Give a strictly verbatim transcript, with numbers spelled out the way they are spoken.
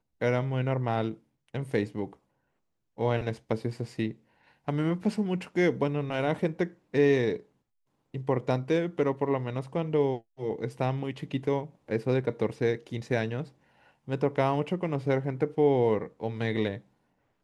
Era muy normal en Facebook o en espacios así. A mí me pasó mucho que, bueno, no era gente eh, importante, pero por lo menos cuando estaba muy chiquito, eso de catorce quince años, me tocaba mucho conocer gente por Omegle.